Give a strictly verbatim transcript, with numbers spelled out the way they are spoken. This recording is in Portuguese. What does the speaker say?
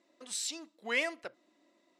cinquenta